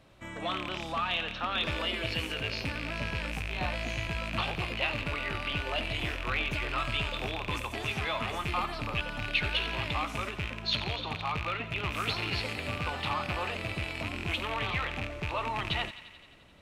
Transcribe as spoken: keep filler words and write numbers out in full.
One little lie at a time layers into this cult of death where you're being led to your grave. You're not being told about the Holy Grail. No one talks about it. The churches don't talk about it. The schools don't talk about it. Universities don't talk about it. There's nowhere to hear it. Blood over intent.